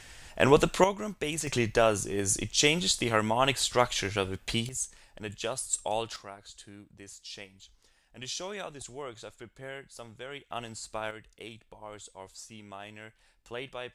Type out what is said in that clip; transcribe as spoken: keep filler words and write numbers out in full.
And what the program basically does is it changes the harmonic structures of a piece and adjusts all tracks to this change. And to show you how this works, I've prepared some very uninspired eight bars of C minor played by a